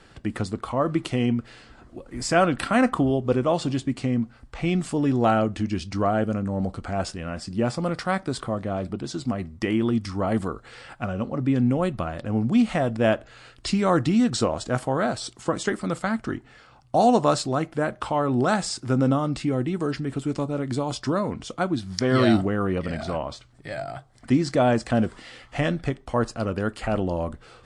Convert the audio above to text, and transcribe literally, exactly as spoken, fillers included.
because the car became, it sounded kind of cool, but it also just became painfully loud to just drive in a normal capacity. And I said, yes, I'm going to track this car, guys, but this is my daily driver, and I don't want to be annoyed by it. And when we had that T R D exhaust, F R S, straight from the factory, all of us liked that car less than the non-T R D version because we thought that exhaust droned. So I was very yeah, wary of yeah, an exhaust. Yeah. These guys kind of handpicked parts out of their catalog,